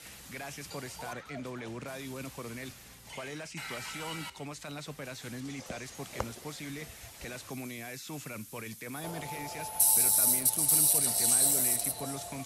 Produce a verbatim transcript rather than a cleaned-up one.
Gracias por estar en W Radio. Bueno, coronel, ¿cuál es la situación? ¿Cómo están las operaciones militares? Porque no es posible que las comunidades sufran por el tema de emergencias, pero también sufren por el tema de violencia y por los conflictos.